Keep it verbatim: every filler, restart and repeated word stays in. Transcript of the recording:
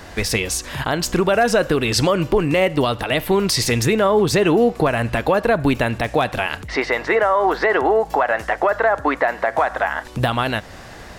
P Cs. Ens trobaràs a turismon punt net o al telèfon sis cents dinou zero u quaranta-quatre vuitanta-quatre. sis cents dinou zero u quaranta-quatre vuitanta-quatre. Demana.